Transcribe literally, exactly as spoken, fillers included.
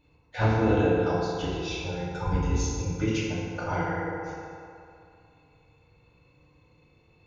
Covered the House Judiciary Committee's impeachment inquiry.